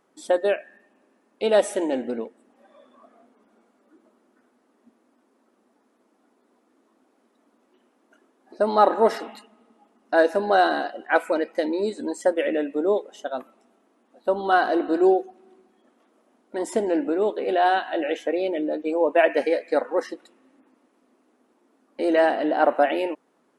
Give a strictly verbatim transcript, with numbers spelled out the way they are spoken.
سبع إلى سن البلوغ. ثم الرشد آه ثم عفوا التمييز من سبع إلى البلوغ شغل، ثم البلوغ من سن البلوغ إلى العشرين الذي هو بعده يأتي الرشد إلى الأربعين.